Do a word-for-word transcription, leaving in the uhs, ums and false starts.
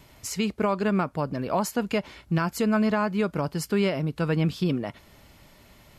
svih programa podneli ostavke, nacionalni radio protestuje emitovanjem himne.